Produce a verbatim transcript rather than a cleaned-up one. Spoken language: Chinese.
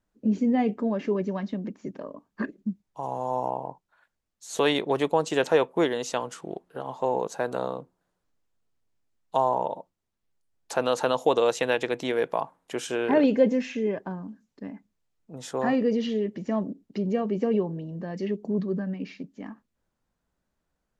你现在跟我说，我已经完全不记得了。哦，所以我就光记得他有贵人相处，然后才能哦，才能才能获得现在这个地位吧。就是还有一个就是，嗯，对，你说还有一个就是比较比较比较有名的，就是孤独的美食家。